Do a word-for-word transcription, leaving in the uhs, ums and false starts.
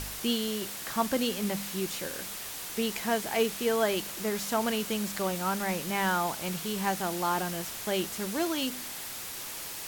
the company in the future, because I feel like there's so many things going on right now and he has a lot on his plate to really